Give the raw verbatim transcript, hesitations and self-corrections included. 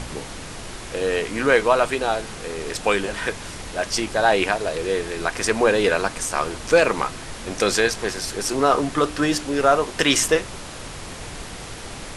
Eh, y luego a la final, eh, spoiler, la chica, la hija, la, la que se muere y era la que estaba enferma. Entonces pues es, es una, un plot twist muy raro, triste,